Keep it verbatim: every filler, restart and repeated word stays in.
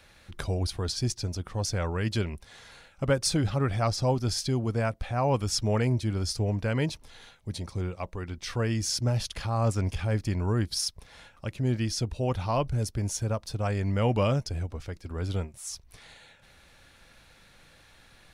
Calls for assistance across our region. About two hundred households are still without power this morning due to the storm damage, which included uprooted trees, smashed cars and caved-in roofs. A community support hub has been set up today in Melbourne to help affected residents.